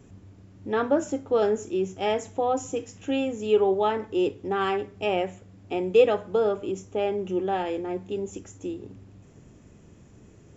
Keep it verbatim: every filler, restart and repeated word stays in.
number sequence is S four six three zero one eight nine F and date of birth is ten July nineteen sixty